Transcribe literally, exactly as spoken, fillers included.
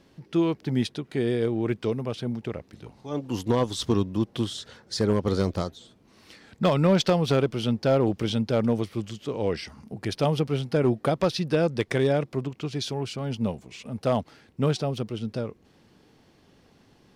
Estou otimista que o retorno vai ser muito rápido. Quando os novos produtos serão apresentados? Não, não estamos a representar ou apresentar novos produtos hoje. O que estamos a apresentar é a capacidade de criar produtos e soluções novos. Então, não estamos a apresentar